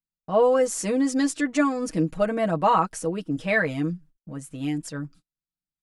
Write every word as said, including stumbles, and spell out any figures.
"Oh, as soon as Mister Jones can put him in a box so we can carry him," was the answer.